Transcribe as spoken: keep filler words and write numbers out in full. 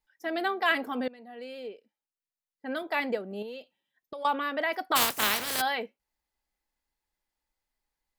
ฉันไม่ต้องการ complimentary ฉันต้องการเดี๋ยวนี้ตัวมาไม่ได้ก็ต่อสายมาเลย